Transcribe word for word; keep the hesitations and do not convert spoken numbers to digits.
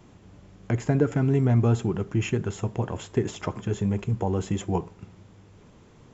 Extended family members would appreciate the support of state structures in making policies work.